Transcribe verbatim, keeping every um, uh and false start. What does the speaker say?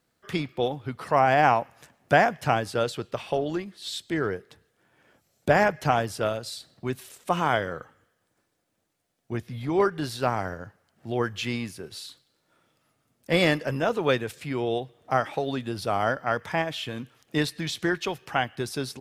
people who cry out, baptize us with the Holy Spirit. Baptize us with fire, with your desire, Lord Jesus. And another way to fuel our holy desire, our passion, is through spiritual practices